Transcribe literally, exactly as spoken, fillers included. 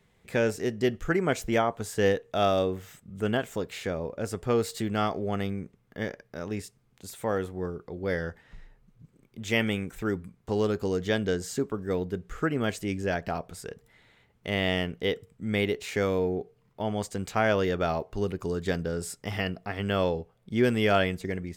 because it did pretty much the opposite of the Netflix show, as opposed to not wanting, at least as far as we're aware, jamming through political agendas. Supergirl did pretty much the exact opposite, and it made it show almost entirely about political agendas. And I know you in the audience are going to be